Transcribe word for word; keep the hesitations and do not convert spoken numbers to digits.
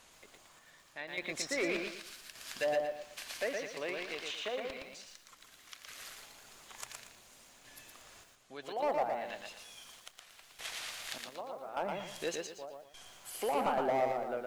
And you can see that basically it's shavings with larvae in it. And the larvae, this is what fly larvae look